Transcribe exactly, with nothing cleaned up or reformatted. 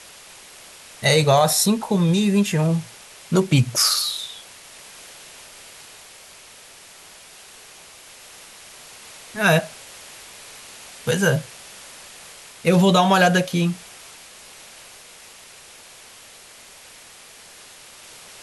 é igual a cinco mil e vinte e um no Pix. Ah, é, pois é. Eu vou dar uma olhada aqui, hein?